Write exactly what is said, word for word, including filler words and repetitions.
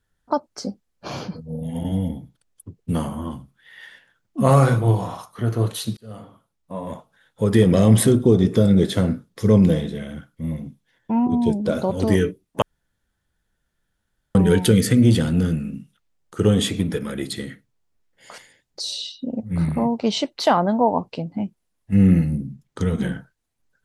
맞지? 오, 그렇구나. 응. 아이고, 그래도 진짜, 어, 어디에 마음 쓸 곳 있다는 게 참 부럽네, 이제. 응. 그렇게 음, 딱 너도, 어디에 열정이 음, 생기지 않는 그런 시기인데 말이지. 치, 음, 그러기 쉽지 않은 것 같긴 해. 음, 그러게. 응.